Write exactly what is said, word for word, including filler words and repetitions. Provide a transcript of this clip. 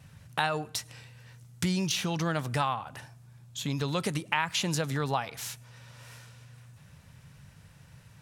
out being children of God. So you need to look at the actions of your life.